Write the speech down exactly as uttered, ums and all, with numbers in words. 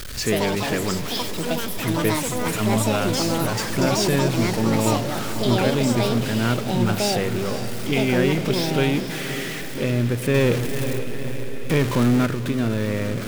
Sí, yo dije, bueno, pues empezamos las, las clases, me pongo un reloj y empiezo a entrenar más serio. Y ahí pues estoy, eh, empecé eh, con una rutina de